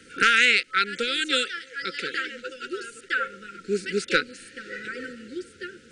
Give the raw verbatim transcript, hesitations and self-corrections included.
Ah, è Antonio... Ok. Gustava. Gustava.